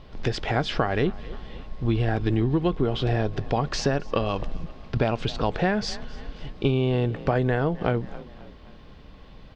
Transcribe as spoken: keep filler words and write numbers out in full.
this past Friday. We had the new rulebook. We also had the box set of the Battle for Skull Pass, and by now I